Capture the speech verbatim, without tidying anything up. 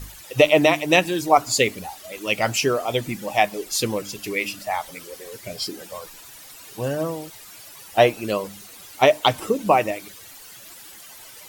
And that and that there's a lot to say for that, right? Like, I'm sure other people had similar situations happening where they were kind of sitting there going, well, I, you know, I, I could buy that.